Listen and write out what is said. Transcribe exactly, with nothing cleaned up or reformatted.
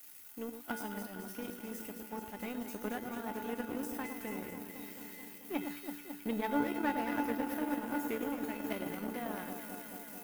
nu, og som jeg måske lige skal bruge et par dage, men så på den måde er det lidt en udstrakt, øh, ja, men jeg ved ikke, hvad det er, og det er derfor, jeg er meget stille omkring, hvad det er, der